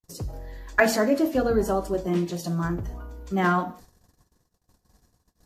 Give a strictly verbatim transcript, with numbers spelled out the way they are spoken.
I started to feel the results within just a month. Now,